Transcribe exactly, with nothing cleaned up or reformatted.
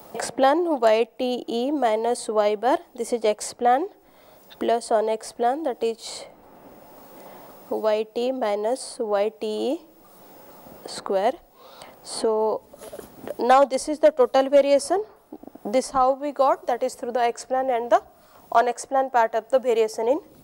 x plan y t e minus y bar, this is x plan plus on x plan, that is y t minus y t e square. So now this is the total variation. This how we got, that is through the x plan and the on x plan part of the variation in